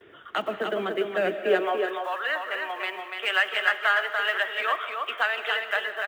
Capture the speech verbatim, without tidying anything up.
Ha passat el mateix que sí amb els mobles, el moment que la gent està de celebració i saben que les cases